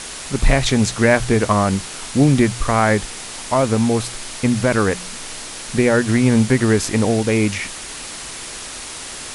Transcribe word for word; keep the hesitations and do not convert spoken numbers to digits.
The passions grafted on wounded pride are the most inveterate. They are green and vigorous in old age.